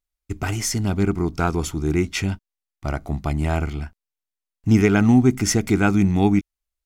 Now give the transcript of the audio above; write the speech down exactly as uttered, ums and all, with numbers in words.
que parecen haber brotado a su derecha para acompañarla, ni de la nube que se ha quedado inmóvil